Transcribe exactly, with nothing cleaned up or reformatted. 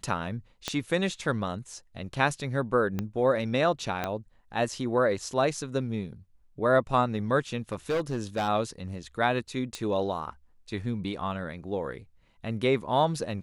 time, she finished her months, and casting her burden bore a male child, as he were a slice of the moon. Whereupon the merchant fulfilled his vows in his gratitude to Allah, to whom be honor and glory, and gave alms and